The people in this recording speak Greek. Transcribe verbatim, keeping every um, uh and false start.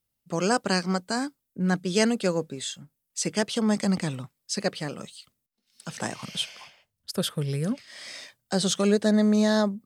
πολλά πράγματα να πηγαίνω κι εγώ πίσω. Σε κάποια μου έκανε καλό, σε κάποια άλλο όχι. Αυτά έχω να σου πω. Στο σχολείο? Στο σχολείο ήταν μια